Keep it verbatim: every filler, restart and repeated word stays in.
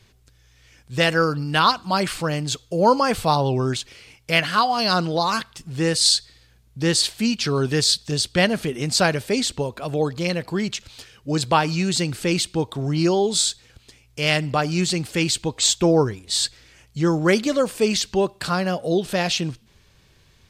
that are not my friends or my followers, and how I unlocked this this feature, this this benefit inside of Facebook of organic reach was by using Facebook Reels and by using Facebook Stories. Your regular Facebook kind of old-fashioned